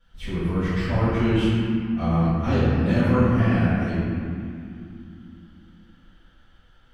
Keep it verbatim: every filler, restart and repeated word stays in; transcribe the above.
to reverse charges. Um, I have never had a